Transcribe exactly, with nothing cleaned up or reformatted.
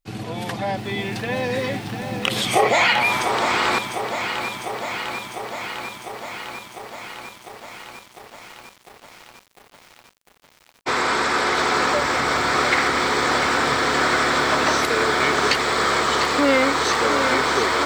Oh, happy day.